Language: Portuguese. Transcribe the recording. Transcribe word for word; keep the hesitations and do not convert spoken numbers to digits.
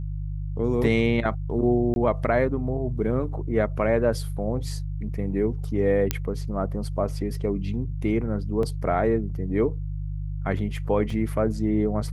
Ô, louco. Tem a, o, a Praia do Morro Branco e a Praia das Fontes, entendeu? Que é, tipo assim, lá tem uns passeios que é o dia inteiro nas duas praias, entendeu? A gente pode fazer umas